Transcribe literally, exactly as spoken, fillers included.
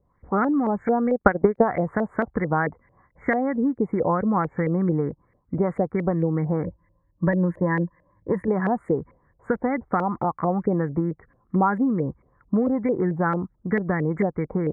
افغان معاشرہ میں پردے کا ایسا سخت رواج شاید ہی کسی اور معاشرے میں ملے جیسا کہ بنو میں ہے۔ بنوسیان اس لحاظ سے سفید فام آقاؤں کے نزدیک ماضی میں مورد الزام گردانے جاتے تھے۔